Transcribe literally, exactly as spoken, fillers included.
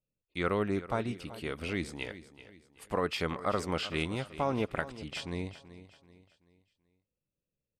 и роли политики в жизни. Впрочем, размышления вполне практичные